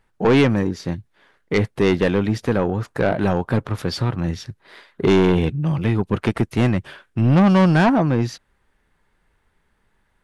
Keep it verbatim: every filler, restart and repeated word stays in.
Oye, me dice, este, ya le oliste la boca, la boca al profesor, me dice. Eh, no, le digo, ¿por qué? ¿Qué tiene? No, no, nada, me dice.